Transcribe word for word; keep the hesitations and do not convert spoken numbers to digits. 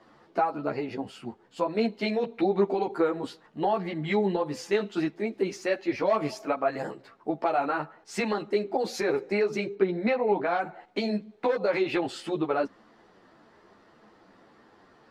estado da região sul. Somente em outubro colocamos nove mil novecentos e trinta e sete jovens trabalhando. O Paraná se mantém com certeza em primeiro lugar em toda a região sul do Brasil.